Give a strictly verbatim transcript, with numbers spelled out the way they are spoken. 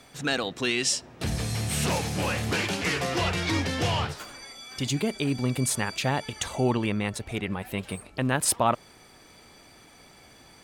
Metal, please. Subway, make it what you want. Did you get Abe Lincoln Snapchat? It totally emancipated my thinking, and that's spot on.